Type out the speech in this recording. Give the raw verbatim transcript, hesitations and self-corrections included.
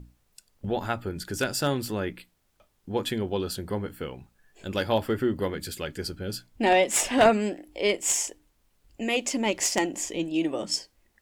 what happens? Because that sounds like watching a Wallace and Gromit film, and like halfway through, Gromit just like disappears. No, it's um, it's made to make sense in universe.